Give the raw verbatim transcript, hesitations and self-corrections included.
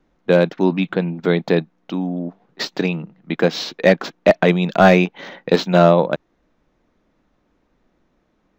that will be converted to string because x I mean I is now